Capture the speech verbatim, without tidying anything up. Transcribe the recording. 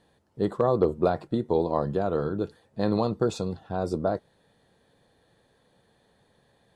A crowd of black people are gathered, and one person has a backpack.